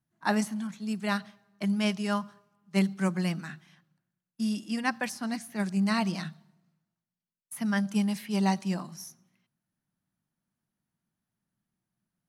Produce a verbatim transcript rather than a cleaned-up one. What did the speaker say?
a veces nos libra en medio del problema. Y, y una persona extraordinaria se mantiene fiel a Dios.